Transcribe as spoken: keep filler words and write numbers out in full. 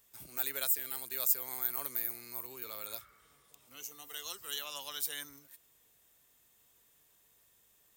Una liberación y una motivación enorme, un orgullo, la verdad. No es un hombre gol, pero lleva dos goles en...